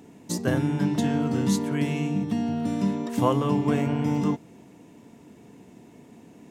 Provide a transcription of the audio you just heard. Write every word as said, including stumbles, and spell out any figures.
Then into the street, following the